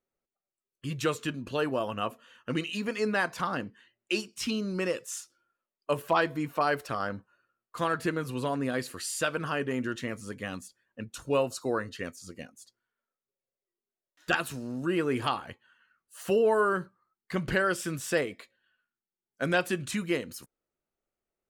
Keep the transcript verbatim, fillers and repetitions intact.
He just didn't play well enough. I mean, even in that time, eighteen minutes of five v five time, Connor Timmins was on the ice for seven high danger chances against and twelve scoring chances against. That's really high. For comparison's sake, and that's in two games.